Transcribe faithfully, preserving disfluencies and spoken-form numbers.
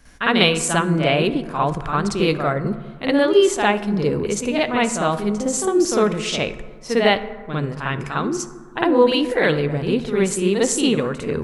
I may someday be called upon to be a garden, and the least I can do is to get myself into some sort of shape, so that, when the time comes, I will be fairly ready to receive a seed or two.